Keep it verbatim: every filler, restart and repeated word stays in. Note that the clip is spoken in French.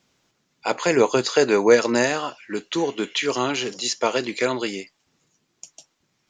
Après le retrait de Werner, le Tour de Thuringe disparaît du calendrier.